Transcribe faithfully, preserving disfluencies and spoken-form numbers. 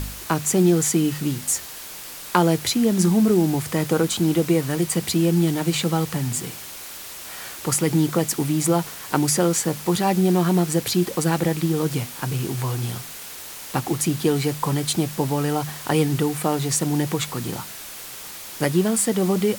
a cenil si jich víc. Ale příjem z humrů mu v této roční době velice příjemně navyšoval penzi. Poslední klec uvízla a musel se pořádně nohama vzepřít o zábradlí lodě, aby ji uvolnil. Pak ucítil, že konečně povolila a jen doufal, že se mu nepoškodila. Zadíval se do vody